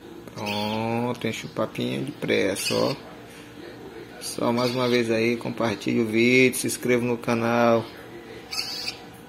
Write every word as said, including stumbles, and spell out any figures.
Pronto, enche o papinho depressa, ó. Só mais uma vez aí, compartilhe o vídeo, se inscreva no canal.